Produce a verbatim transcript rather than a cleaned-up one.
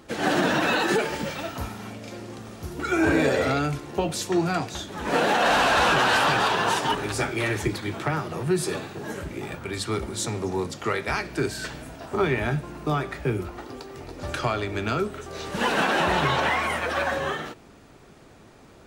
Oh, yeah, uh, Bob's Full House. It's not exactly anything to be proud of, is it? Yeah, but he's worked with some of the world's great actors. Oh, yeah? Like who? Kylie Minogue.